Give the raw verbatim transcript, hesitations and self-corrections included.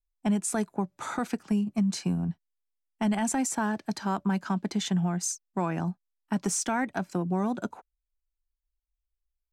and it's like we're perfectly in tune. And as I sat atop my competition horse, Royal, at the start of the World Aquarium